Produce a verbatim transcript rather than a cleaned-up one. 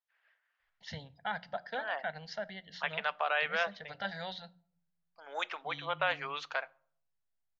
Sim. Ah, que bacana, É, cara. Eu não sabia disso, aqui não. na Paraíba é Interessante, é assim. vantajoso. Muito, muito E vantajoso, cara.